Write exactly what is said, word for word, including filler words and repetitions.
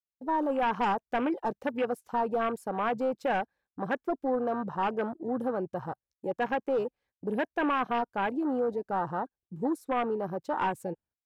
देवालयाः तमिळ् अर्थव्यवस्थायां समाजे च महत्त्वपूर्णं भागम् ऊढवन्तः, यतः ते बृहत्तमाः कार्यनियोजकाः, भूस्वामिनः च आसन्।